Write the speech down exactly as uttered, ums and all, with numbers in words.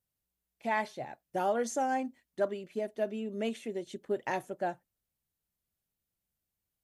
Cash App, dollar sign, W P F W. Make sure that you put Africa